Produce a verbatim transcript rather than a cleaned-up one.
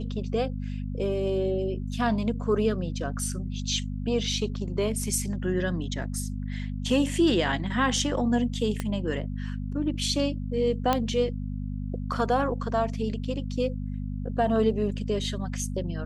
şekilde e, kendini koruyamayacaksın. Hiçbir şekilde sesini duyuramayacaksın. Keyfi, yani her şey onların keyfine göre. Böyle bir şey e, bence o kadar o kadar tehlikeli ki ben öyle bir ülkede yaşamak istemiyorum.